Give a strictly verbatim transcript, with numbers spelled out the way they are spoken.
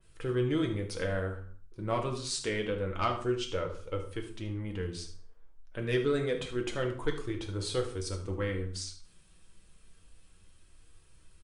After renewing its air, the Nautilus stayed at an average depth of fifteen meters, enabling it to return quickly to the surface of the waves.